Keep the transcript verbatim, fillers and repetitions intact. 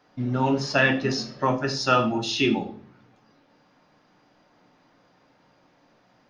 Known scientist Professor Mushimo.